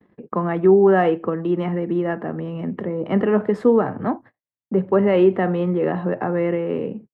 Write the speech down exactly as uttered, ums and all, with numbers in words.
con ayuda y con líneas de vida también entre, entre los que suban, ¿no? Después de ahí también llegas a ver eh,